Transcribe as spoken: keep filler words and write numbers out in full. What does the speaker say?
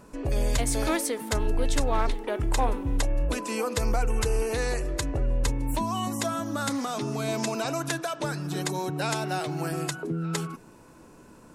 Exclusive from Gucci Warp dot com. With the on them balule. For some mama mwe, muna loche da banje go dala mwe.